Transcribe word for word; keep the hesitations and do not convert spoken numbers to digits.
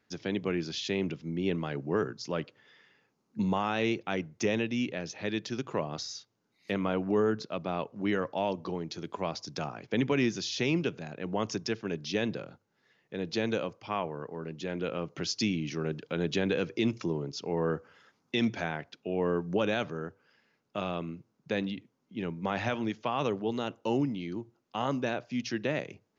if anybody's ashamed of me and my words. Like, my identity as headed to the cross and my words about we are all going to the cross to die. If anybody is ashamed of that and wants a different agenda, an agenda of power or an agenda of prestige or an, an agenda of influence or impact or whatever, um, then you, you know, my Heavenly Father will not own you on that future day.